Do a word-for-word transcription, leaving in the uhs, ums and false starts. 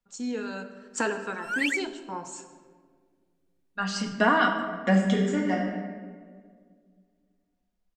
Si, euh, ça leur ferait plaisir, je pense. Bah, je sais pas, parce que tu sais, t'as